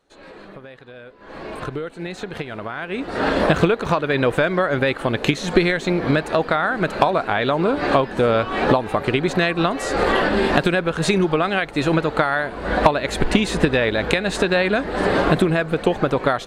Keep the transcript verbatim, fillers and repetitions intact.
Vanwege de gebeurtenissen begin januari. En gelukkig hadden we in november een week van de crisisbeheersing met elkaar, met alle eilanden, ook de landen van Caribisch Nederland. En toen hebben we gezien hoe belangrijk het is om met elkaar alle expertise te delen en kennis te delen. En toen hebben we toch met elkaar